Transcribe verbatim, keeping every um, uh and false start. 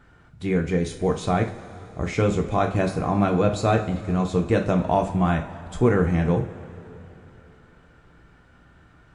D R J Sports Psych. Our shows are podcasted on my website, and you can also get them off my Twitter handle.